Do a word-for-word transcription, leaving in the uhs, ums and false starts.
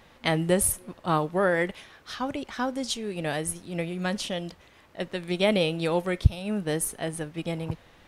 and this uh, word. How did how did you you know as you know you mentioned at the beginning you overcame this as a beginning